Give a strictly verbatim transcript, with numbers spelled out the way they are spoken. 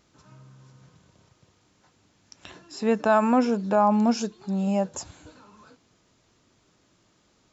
света а может да может нет